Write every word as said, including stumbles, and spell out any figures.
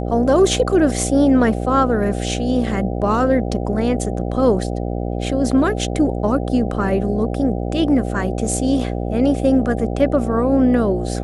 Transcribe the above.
Although she could have seen my father if she had bothered to glance at the post, she was much too occupied looking dignified to see anything but the tip of her own nose.